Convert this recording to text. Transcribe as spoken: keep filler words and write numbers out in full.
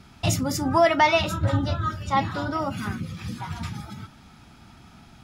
Subuh-subuh dia balik sepuluh ringgit satu tu. Ha.